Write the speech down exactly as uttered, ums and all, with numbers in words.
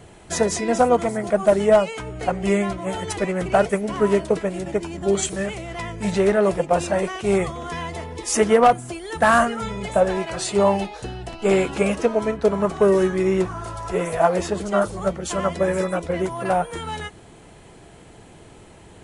El cine es algo que me encantaría también experimentar. Tengo un proyecto pendiente con Will Smith y Jada. Lo que pasa es que se lleva tanta dedicación que, que en este momento no me puedo dividir. Eh, a veces una, una persona puede ver una película